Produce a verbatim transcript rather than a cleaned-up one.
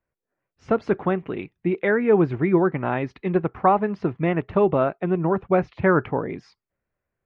Subsequently, the area was reorganized into the Province of Manitoba and the Northwest Territories.